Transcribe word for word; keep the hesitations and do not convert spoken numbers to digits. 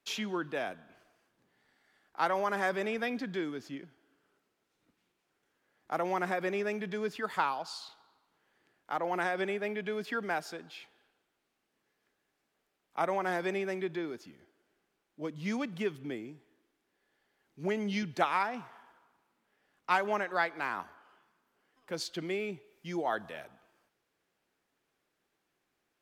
you were dead. I don't want to have anything to do with you. I don't want to have anything to do with your house. I don't want to have anything to do with your message. I don't want to have anything to do with you. What you would give me when you die, I want it right now. Because to me, you are dead.